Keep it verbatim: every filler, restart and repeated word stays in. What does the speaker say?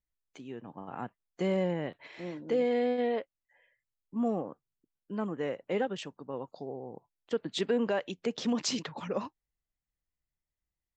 っていうのがあって、うんうん、で、もう、なので選ぶ職場はこう、ちょっと自分が行って気持ちいいところ